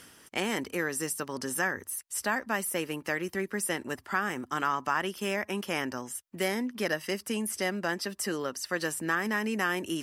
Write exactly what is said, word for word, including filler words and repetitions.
and irresistible desserts. Start by saving thirty-three percent with Prime on all body care and candles. Then get a fifteen stem bunch of tulips for just nine ninety-nine each.